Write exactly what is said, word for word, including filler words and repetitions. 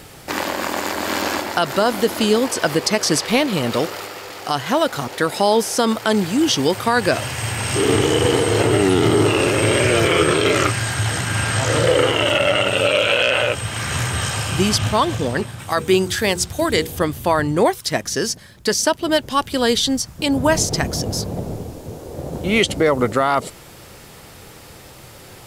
Above the fields of the Texas Panhandle, a helicopter hauls some unusual cargo. These pronghorn are being transported from far north Texas to supplement populations in West Texas. You used to be able to drive